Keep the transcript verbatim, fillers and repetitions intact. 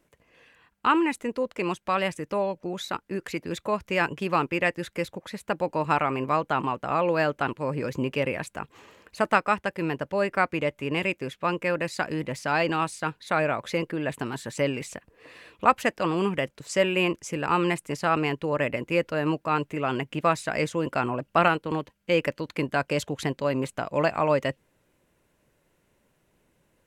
Amnestyn tutkimus paljasti toukokuussa yksityiskohtia Kivan pidätyskeskuksesta Boko Haramin valtaamalta alueelta Pohjois-Nigeriasta. sata kaksikymmentä poikaa pidettiin erityisvankeudessa yhdessä ainoassa sairauksien kyllästämässä sellissä. Lapset on unohdettu selliin, sillä Amnestyn saamien tuoreiden tietojen mukaan tilanne Kivassa ei suinkaan ole parantunut, eikä tutkintaa keskuksen toimista ole aloitettu.